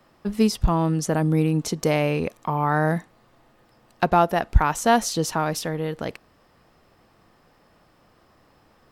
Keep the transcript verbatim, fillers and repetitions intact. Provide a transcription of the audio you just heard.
These poems that I'm reading today are about that process, just how I started like